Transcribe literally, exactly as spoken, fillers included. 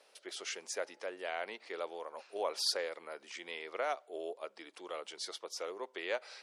spesso scienziati italiani che lavorano o al CERN di Ginevra o addirittura all'Agenzia Spaziale Europea